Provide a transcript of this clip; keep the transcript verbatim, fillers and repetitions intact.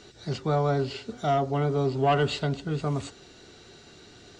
as well as uh, one of those water sensors on the